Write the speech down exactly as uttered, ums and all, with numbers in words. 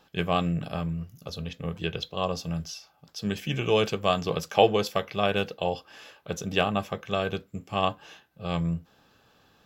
Wir waren, ähm, also nicht nur wir Desperados, sondern ziemlich viele Leute waren so als Cowboys verkleidet, auch als Indianer verkleidet, ein paar. Ähm,